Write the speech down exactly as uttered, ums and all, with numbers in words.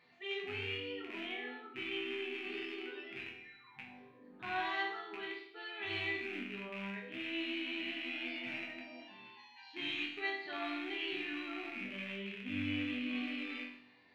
See, we will be. I will whisper in your ear secrets only you may hear.